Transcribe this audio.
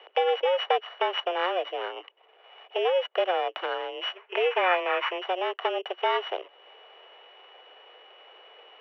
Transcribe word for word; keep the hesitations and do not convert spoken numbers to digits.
There was no such fish when I was young. In those good old times, these are notions had not come into fashion.